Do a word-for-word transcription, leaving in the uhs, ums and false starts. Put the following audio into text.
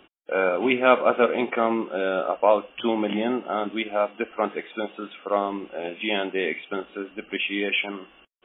Uh, we have other income uh, about two million, and we have different expenses from uh, G and A expenses, depreciation,